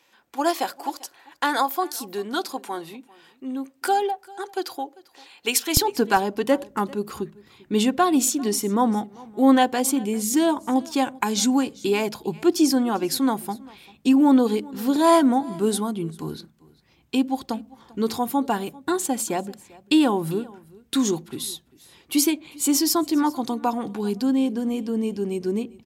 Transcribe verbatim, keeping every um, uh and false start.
Pour la faire courte, un enfant qui, de notre point de vue, nous colle un peu trop. L'expression te paraît peut-être un peu crue, mais je parle ici de ces moments où on a passé des heures entières à jouer et à être aux petits oignons avec son enfant et où on aurait vraiment besoin d'une pause. Et pourtant, notre enfant paraît insatiable et en veut toujours plus. Tu sais, c'est ce sentiment qu'en tant que parent, on pourrait donner, donner, donner, donner, donner,